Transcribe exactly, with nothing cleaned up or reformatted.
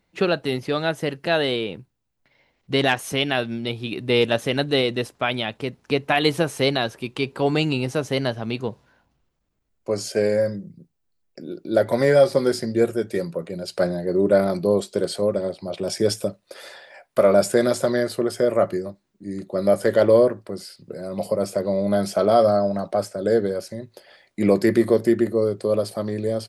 mucho la atención acerca de, de las cenas, meji- de las cenas de, de España. ¿Qué, qué tal esas cenas? ¿Qué, qué comen en esas cenas, amigo? Pues eh, la comida es donde se invierte tiempo aquí en España, que dura dos, tres horas más la siesta. Para las cenas también suele ser rápido. Y cuando hace calor, pues eh, a lo mejor hasta con una ensalada, una pasta leve, así. Y lo típico, típico de todas las familias.